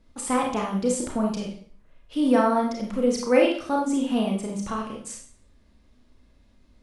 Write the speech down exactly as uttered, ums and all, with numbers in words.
sat down disappointed. He yawned and put his great clumsy hands in his pockets.